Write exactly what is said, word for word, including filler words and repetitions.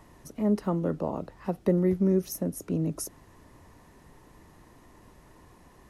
and Tumblr blog have been removed since being exposed.